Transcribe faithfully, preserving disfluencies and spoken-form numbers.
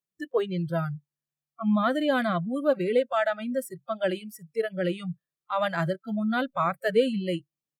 போய் நின்றான். அம்மாதிரியான அபூர்வ வேலைப்பாடமைந்த சிற்பங்களையும் சித்திரங்களையும் அவன் அதற்கு முன்னால் பார்த்ததே இல்லை.